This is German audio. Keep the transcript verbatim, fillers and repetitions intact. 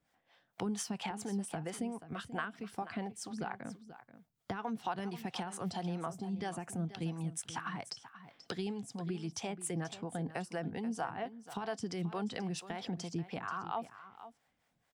Bundesverkehrsminister Wissing macht nach wie vor keine Zusage. Darum fordern die Verkehrsunternehmen aus Niedersachsen und Bremen jetzt Klarheit. Bremens Mobilitätssenatorin Özlem Ünsal forderte den Bund im Gespräch mit der D P A auf,